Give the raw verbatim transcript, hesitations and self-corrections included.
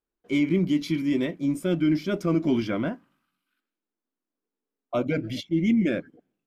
evrim geçirdiğine, insana dönüşüne tanık olacağım he. Aga bir şey diyeyim mi?